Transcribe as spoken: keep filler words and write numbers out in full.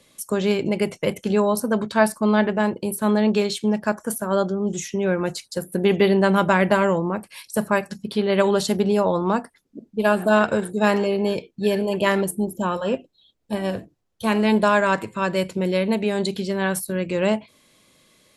Psikolojiyi negatif etkiliyor olsa da bu tarz konularda ben insanların gelişimine katkı sağladığını düşünüyorum açıkçası. Birbirinden haberdar olmak, işte farklı fikirlere ulaşabiliyor olmak, biraz daha özgüvenlerini yerine gelmesini sağlayıp e, kendilerini daha rahat ifade etmelerine bir önceki jenerasyona göre